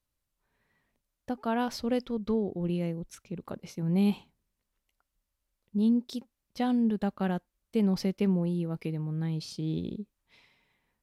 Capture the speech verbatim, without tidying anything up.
だからそれとどう折り合いをつけるかですよね。人気ジャンルだからって載せてもいいわけでもないし、